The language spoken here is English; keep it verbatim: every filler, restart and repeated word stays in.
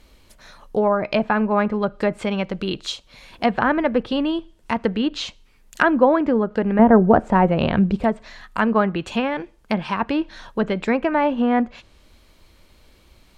or if I'm going to look good sitting at the beach. If I'm in a bikini at the beach, I'm going to look good no matter what size I am, because I'm going to be tan and happy with a drink in my hand